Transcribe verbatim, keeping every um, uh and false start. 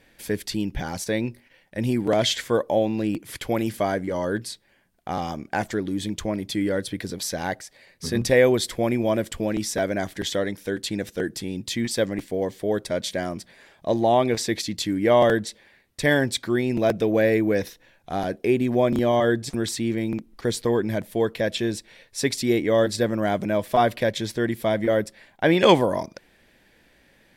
fifteen passing, and he rushed for only twenty-five yards um, after losing twenty-two yards because of sacks. Mm-hmm. Centeio was twenty-one of twenty-seven after starting thirteen of thirteen, two seventy-four, four touchdowns, a long of sixty-two yards. Terrence Green led the way with uh, eighty-one yards in receiving. Chris Thornton had four catches, sixty-eight yards. Devin Ravenel, five catches, thirty-five yards. I mean, overall,